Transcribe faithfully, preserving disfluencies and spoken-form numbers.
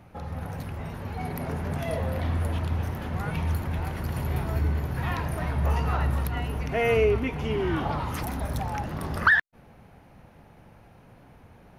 Hey, Mickey!